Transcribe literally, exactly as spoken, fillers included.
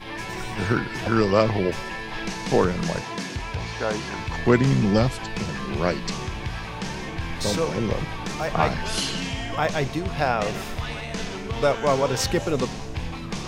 Hear, hear that whole story, and I'm like, those guys are quitting left and right. Don't so blame them. I, I, I, I do have that. Well, I want to skip into the